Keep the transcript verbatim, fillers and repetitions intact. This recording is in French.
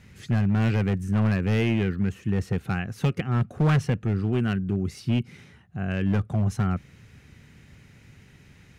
Finalement, j'avais dit non la veille, je me suis laissé faire. Ça, en quoi ça peut jouer dans le dossier, euh, le consentement?